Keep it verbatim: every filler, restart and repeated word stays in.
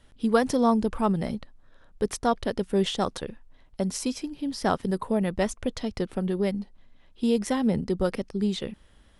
He went along the promenade, but stopped at the first shelter, and seating himself in the corner best protected from the wind, he examined the book at leisure.